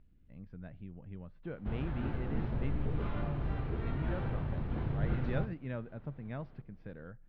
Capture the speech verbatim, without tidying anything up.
things and that he he wants to do it. Maybe it is maybe, maybe he does something, right? And the other, you know, that's something else to consider